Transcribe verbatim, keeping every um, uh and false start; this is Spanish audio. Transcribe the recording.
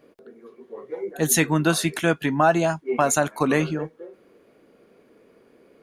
El segundo ciclo de primaria pasa al colegio.